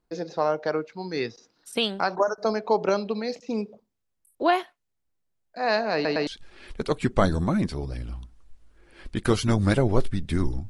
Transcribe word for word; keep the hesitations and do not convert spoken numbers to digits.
eles falaram que era o último mês. Sim. Agora estão me cobrando do mês cinco. Ué? É, aí... That occupy your mind all day long. Because no matter what we do,